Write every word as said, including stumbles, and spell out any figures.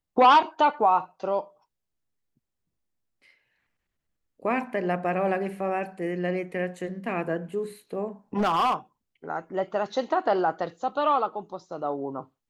Quarta quattro. Quarta è la parola che fa parte della lettera accentata, giusto? No, la lettera accentata è la terza parola composta da uno.